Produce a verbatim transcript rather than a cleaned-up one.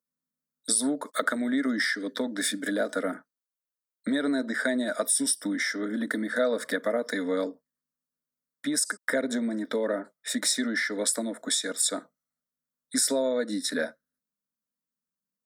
Звук аккумулирующего ток дефибриллятора. Мерное дыхание отсутствующего в Великомихайловке аппарата ИВЛ. Писк кардиомонитора, фиксирующего остановку сердца. И слова водителя.